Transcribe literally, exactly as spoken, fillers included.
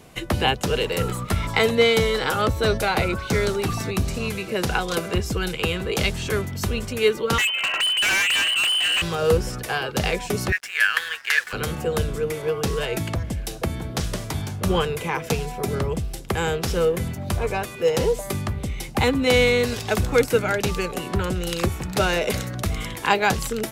That's what it is. And then I also got a Pure Leaf sweet tea because I love this one and the extra sweet tea as well. Most uh, the extra sweet tea I only get when I'm feeling really really like one caffeine for real. Um, so I got this, and then of course I've already been eating on these, but I got some